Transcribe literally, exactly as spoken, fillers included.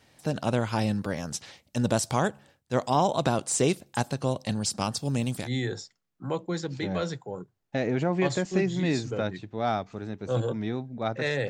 than other high-end brands. And the best part? They're all about safe, ethical, and responsible manufacturing. Isso. Uma coisa bem é. basicona. É, eu já ouvi Nossa, até seis disso, meses, tá? Amigo. Tipo, ah, por exemplo, cinco uhum. mil, guarda é.